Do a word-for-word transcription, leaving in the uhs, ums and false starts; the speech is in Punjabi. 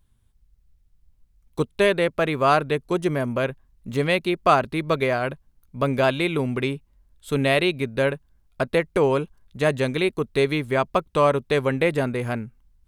ਕੁੱਤੇ ਦੇ ਪਰਿਵਾਰ ਦੇ ਕੁਝ ਮੈਂਬਰ ਜਿਵੇਂ ਕਿ ਭਾਰਤੀ ਬਘਿਆੜ, ਬੰਗਾਲੀ ਲੂੰਬੜੀ, ਸੁਨਹਿਰੀ ਗਿੱਦੜ ਅਤੇ ਢੋਲ ਜਾਂ ਜੰਗਲੀ ਕੁੱਤੇ ਵੀ ਵਿਆਪਕ ਤੌਰ ਉੱਤੇ ਵੰਡੇ ਜਾਂਦੇ ਹਨ।